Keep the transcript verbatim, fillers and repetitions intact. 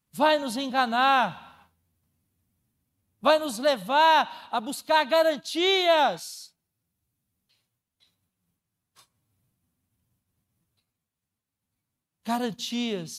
vai nos enganar, vai nos levar a buscar garantias. Garantias